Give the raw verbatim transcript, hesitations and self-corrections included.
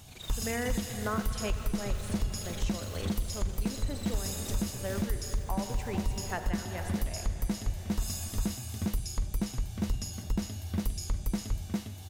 The marriage did not take place very shortly until the youth had joined to their roots all the trees he cut down yesterday.